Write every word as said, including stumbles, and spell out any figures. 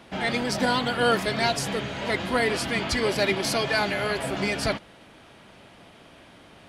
And he was down to earth, and that's the, the greatest thing too, is that he was so down to earth for being such